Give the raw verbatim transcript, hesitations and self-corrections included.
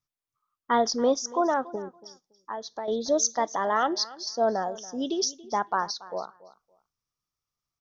Els més coneguts als Països Catalans són els ciris de Pasqua.